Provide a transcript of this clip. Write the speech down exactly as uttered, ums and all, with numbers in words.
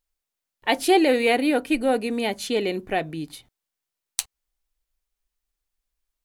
Achiel ewi ariyo kigoyo gi mia achiel en prabich.